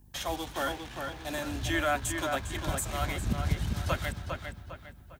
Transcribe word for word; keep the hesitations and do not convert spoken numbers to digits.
shoulder for it, and then Judah just called like Ippon Sanagi.